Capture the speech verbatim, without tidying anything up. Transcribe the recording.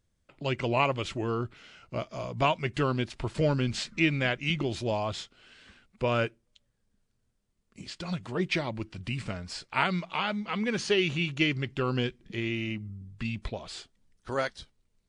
like a lot of us were, uh, about McDermott's performance in that Eagles loss. But he's done a great job with the defense. I'm I'm I'm going to say he gave McDermott a B plus. Correct.